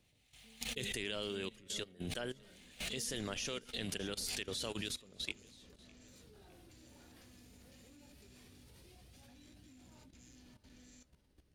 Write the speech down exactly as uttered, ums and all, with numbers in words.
Este grado de oclusión dental es el mayor entre los pterosaurios conocidos.